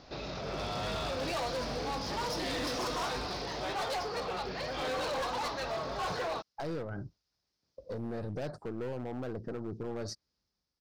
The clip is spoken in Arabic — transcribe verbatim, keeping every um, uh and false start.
우리가 어제 뭔가 싫어하시는 거 ايوه المردات كلهم هم اللي كانوا بيكونوا ماسكين